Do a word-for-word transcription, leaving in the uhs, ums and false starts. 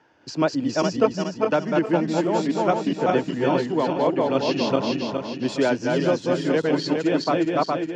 illicite, d'abus de fonction, de trafic d'influence ou encore de blanchiment. Monsieur Aziz serait constitué par